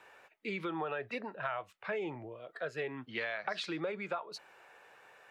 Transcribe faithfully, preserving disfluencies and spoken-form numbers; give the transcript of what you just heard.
even when I didn't have paying work, as in, yes. actually, maybe that was